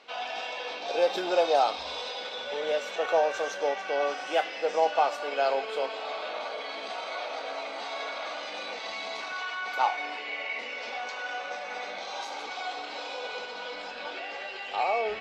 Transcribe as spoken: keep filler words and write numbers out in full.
Returen, ja. Och Jesper Karlssons skott och jättebra passning där också. Ja. Ja.